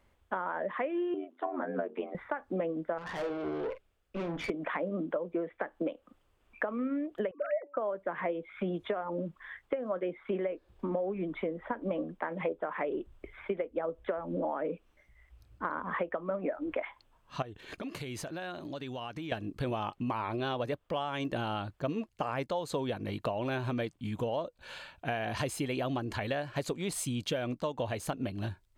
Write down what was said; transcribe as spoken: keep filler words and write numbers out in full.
啊喺中文裏邊失明就係完全睇唔到，叫失明。咁另外一個就係視障，即係我哋視力冇完全失明，但係就係視力有障礙啊，係咁樣樣嘅。係，咁其實咧，我哋話啲人，譬如話盲啊或者 blind 啊，咁大多數人嚟講咧，係咪如果誒係視力有問題咧，係屬於視障多過係失明咧？